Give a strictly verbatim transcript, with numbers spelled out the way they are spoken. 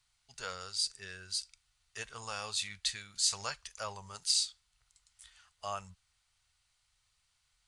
does is it allows you to select elements on